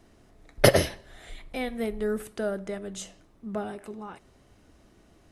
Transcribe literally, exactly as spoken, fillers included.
And they nerfed the damage by like a lot.